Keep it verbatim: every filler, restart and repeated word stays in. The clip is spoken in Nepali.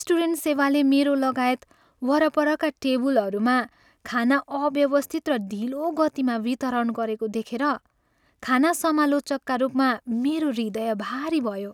रेस्टुरेन्ट सेवाले मेरो लगायत वरपरका टेबुलहरूमा खाना अव्यवस्थित र ढिलो गतिमा वितरण गरेको देखेर खाना समालोचकका रूपमा मेरो हृदय भारी भयो।